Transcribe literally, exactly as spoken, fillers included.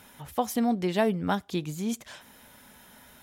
forcément déjà une marque qui existe.